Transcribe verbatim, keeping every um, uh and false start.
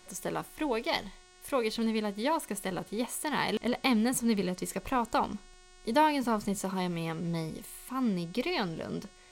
att ställa frågor. Frågor som ni vill att jag ska ställa till gästerna eller ämnen som ni vill att vi ska prata om. I dagens avsnitt så har jag med mig Fanny Grönlund